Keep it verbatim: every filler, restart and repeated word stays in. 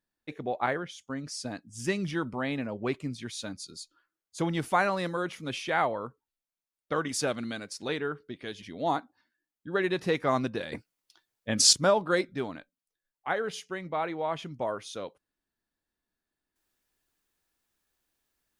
unmistakable Irish Spring scent zings your brain and awakens your senses. So when you finally emerge from the shower, thirty-seven minutes later, because you want, you're ready to take on the day and smell great doing it. Irish Spring Body Wash and Bar Soap.